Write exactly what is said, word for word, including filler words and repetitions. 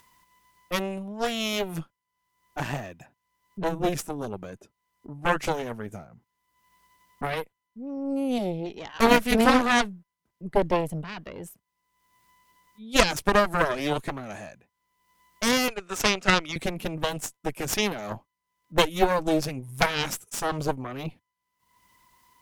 and leave ahead, at least a little bit, virtually every time, right? Yeah. And if you can have good days and bad days. Yes, but overall, you'll come out ahead. And at the same time, you can convince the casino that you are losing vast sums of money